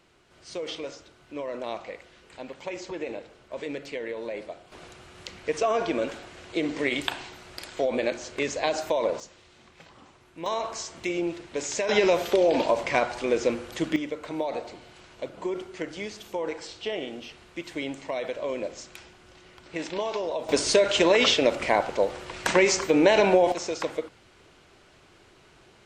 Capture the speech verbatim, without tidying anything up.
socialist nor anarchic, and the place within it of immaterial labour. Its argument, in brief, four minutes, is as follows. Marx deemed the cellular form of capitalism to be the commodity, a good produced for exchange between private owners. His model of the circulation of capital traced the metamorphosis of the